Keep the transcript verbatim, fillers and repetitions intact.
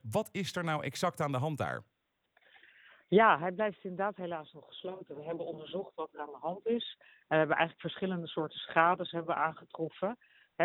Wat is er nou exact aan de hand daar? Ja, hij blijft inderdaad helaas nog gesloten. We hebben onderzocht wat er aan de hand is. We hebben eigenlijk verschillende soorten schades hebben we aangetroffen.